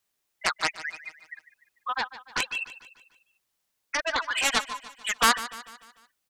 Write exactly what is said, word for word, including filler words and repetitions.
ก็แบบเฮ้ยได้ไปต่างประเทศอะเก็ตเปล่า